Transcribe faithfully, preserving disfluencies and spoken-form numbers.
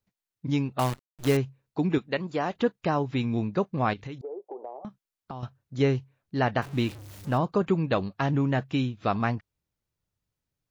Nhưng o, dê, cũng được đánh giá rất cao vì nguồn gốc ngoài thế giới của nó. O, dê, là đặc biệt, nó có rung động Anunnaki và mang